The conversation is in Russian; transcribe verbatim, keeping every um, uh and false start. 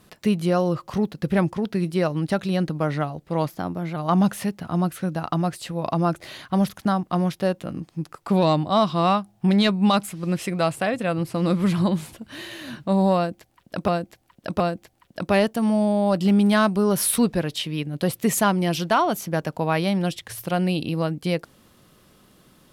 Ты делал их круто, ты прям круто их делал. Ну, тебя клиент обожал, просто обожал. А Макс это? А Макс когда? А Макс чего? А Макс? А может к нам? А может это? К вам? Ага. Мне Макса навсегда оставить рядом со мной, пожалуйста. Вот. Под, под. Поэтому для меня было супер очевидно. То есть ты сам не ожидал от себя такого, а я немножечко со стороны и владея